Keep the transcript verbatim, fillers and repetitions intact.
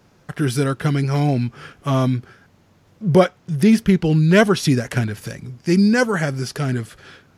doctors that are coming home. Um, but these people never see that kind of thing. They never have this kind of